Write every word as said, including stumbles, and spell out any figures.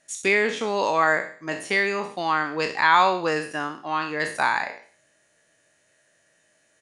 spiritual or material form without wisdom on your side.